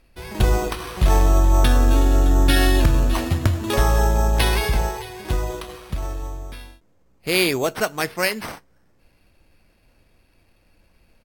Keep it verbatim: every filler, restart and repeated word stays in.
Hey, what's up, my friends?